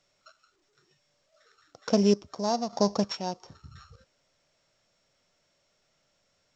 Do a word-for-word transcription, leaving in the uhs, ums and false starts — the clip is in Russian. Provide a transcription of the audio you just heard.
клип клава кока чат